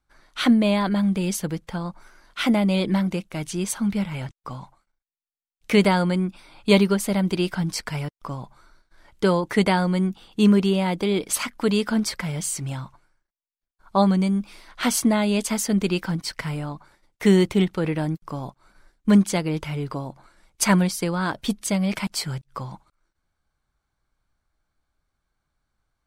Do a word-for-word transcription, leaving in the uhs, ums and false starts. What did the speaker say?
함메아 망대에서부터 하나넬 망대까지 성별하였고, 그 다음은 여리고 사람들이 건축하였고, 또 그 다음은 이므리의 아들 삭굴이 건축하였으며, 어문은 하스나의 자손들이 건축하여 그 들보를 얹고 문짝을 달고 자물쇠와 빗장을 갖추었고,